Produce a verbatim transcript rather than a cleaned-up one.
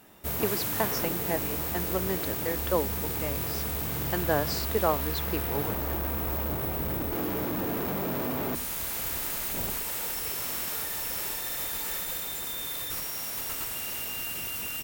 He was passing heavy, and lamented their doleful case, and thus did all his people with him.